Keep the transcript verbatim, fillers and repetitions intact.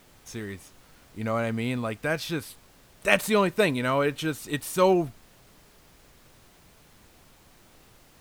series. You know what I mean? Like, that's just, that's the only thing, you know? It just, it's so